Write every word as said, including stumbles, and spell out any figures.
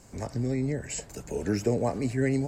Not in a million years. If the voters don't want me here anymore,